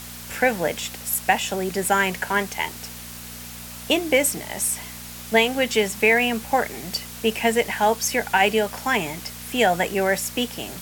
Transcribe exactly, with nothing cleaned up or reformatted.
privileged, specially designed content. In business, language is very important because it helps your ideal client feel that you are speaking